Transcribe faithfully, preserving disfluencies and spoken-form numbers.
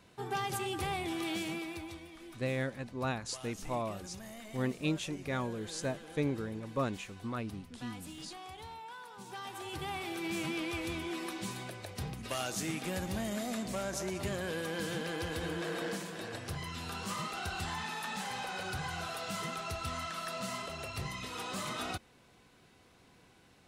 There at last they paused, where an ancient Gowler sat fingering a bunch of mighty keys. बाजीगर मैं बाजीगर